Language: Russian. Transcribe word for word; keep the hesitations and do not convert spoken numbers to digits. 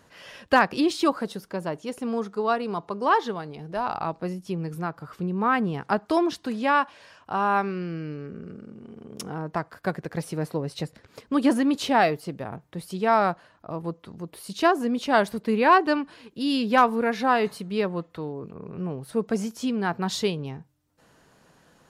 Так, и еще хочу сказать, если мы уж говорим о поглаживаниях, да, о позитивных знаках внимания, о том, что я, эм, так, как это красивое слово сейчас, ну, я замечаю тебя, то есть я вот, вот сейчас замечаю, что ты рядом, и я выражаю тебе вот, ну, свое позитивное отношение.